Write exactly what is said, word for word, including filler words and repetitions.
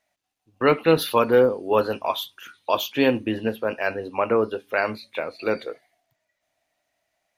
Bruckner's father was an Aust- Austrian businessman and his mother was a French translator.